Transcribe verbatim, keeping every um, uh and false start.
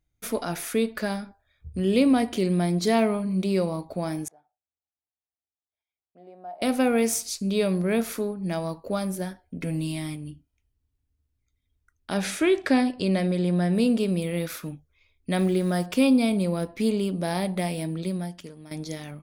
Afrika, mlima Kilimanjaro ndio wa kwanza. Mlima Everest ndio mrefu na wa kwanza duniani. Afrika ina milima mingi mirefu na mlima Kenya ni wa pili baada ya mlima Kilimanjaro.